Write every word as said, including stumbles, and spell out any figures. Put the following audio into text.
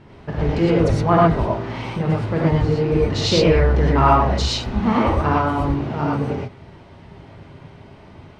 What they do is wonderful, you know, for them to be able to share their knowledge. Mm-hmm. um, um,